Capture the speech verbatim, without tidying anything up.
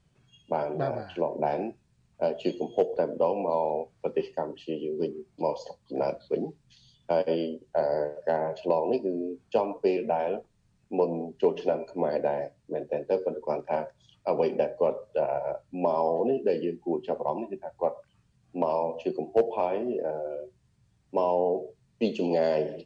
បានឆ្លងដែនជាកំហុសតែម្ដងមកប្រទេសកម្ពុជាយើងវិញមកស្រុកកំណើតវិញហើយការឆ្លងនេះគឺចំពេលដែលមុនចូលឆ្នាំខ្មែរដែរមែនតើទៅប៉ុន្តែគាត់ថាអ្វីដែលគាត់មកនេះដែលយើងគួរចាប់អារម្មណ៍នេះគឺថាគាត់មកជាកំហុសហើយមកពីចម្ងាយ